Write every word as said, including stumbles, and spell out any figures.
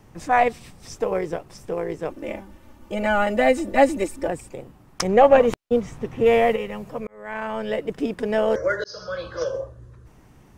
five stories up, stories up there. You know, and that's, that's disgusting. And nobody seems to care. They don't come around, let the people know. Where does the money go?